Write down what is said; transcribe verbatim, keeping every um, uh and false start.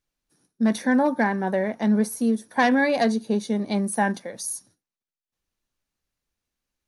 maternal grandmother and received primary education in Sandhurst.